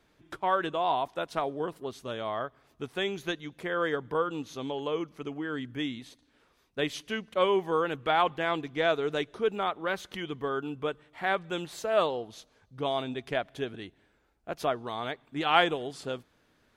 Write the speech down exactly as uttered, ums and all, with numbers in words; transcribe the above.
carted off. That's how worthless they are. The things that you carry are burdensome, a load for the weary beast. They stooped over and have bowed down together. They could not rescue the burden, but have themselves gone into captivity. That's ironic. The idols have